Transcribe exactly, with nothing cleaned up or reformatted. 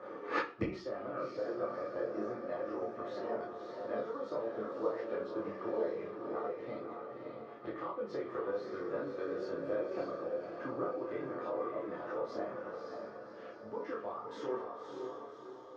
These salmon are fed diet that isn't natural for salmon, and as a result, their flesh tends to be gray, not pink. To compensate for this, they're then fed a synthetic chemical to replicate the color of natural salmon. Butcher Box source